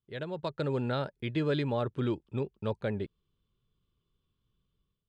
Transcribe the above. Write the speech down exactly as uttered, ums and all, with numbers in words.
ఎడమ పక్కన ఉన్న ఇటీవలి మార్పులు ను నొక్కండి.